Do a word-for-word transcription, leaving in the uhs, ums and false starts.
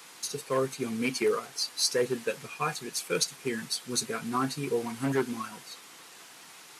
The Authority on Meteorites stated that the height of its first appearance was about ninety or one hundred miles.